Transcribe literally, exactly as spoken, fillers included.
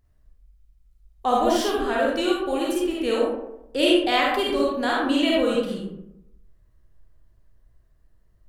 অবশ্য ভারতীয় পরিচিতিতেও এই একই দ্যোতনা মিলে বৈকি।